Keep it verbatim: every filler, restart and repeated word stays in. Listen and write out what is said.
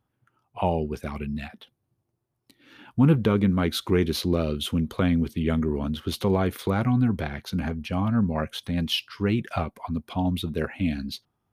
all without a net. One of Doug and Mike's greatest loves when playing with the younger ones was to lie flat on their backs and have John or Mark stand straight up on the palms of their hands